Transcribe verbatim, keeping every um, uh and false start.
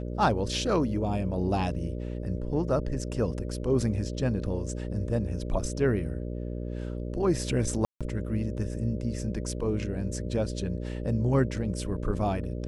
I will show you I am a laddie," and pulled up his kilt, exposing his genitals and then his posterior. Boisterous laughter greeted this indecent exposure and suggestion, and more drinks were provided.